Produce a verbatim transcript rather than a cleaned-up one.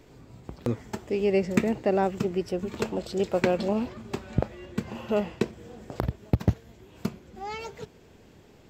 तो ये देख सकते हैं तालाब के बीचों बीच मछली पकड़ रहे हैं।